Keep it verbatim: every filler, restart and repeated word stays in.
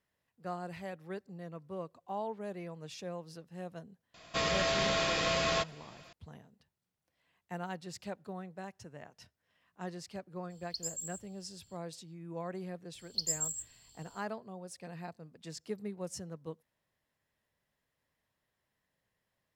God had written in a book already on the shelves of heaven every day of my life planned. And I just kept going back to that. I just kept going back to that. Nothing is a surprise to you. You already have this written down. And I don't know what's going to happen, but just give me what's in the book.